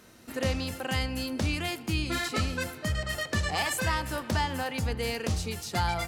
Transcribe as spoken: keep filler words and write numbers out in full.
Tre mi prendi in giro e dici: è stato bello, arrivederci, ciao.